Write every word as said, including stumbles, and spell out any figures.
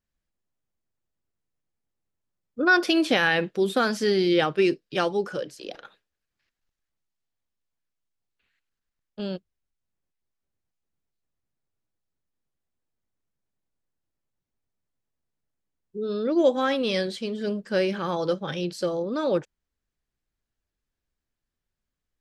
那听起来不算是遥不遥不可及啊。嗯，嗯，如果花一年的青春可以好好的环一周，那我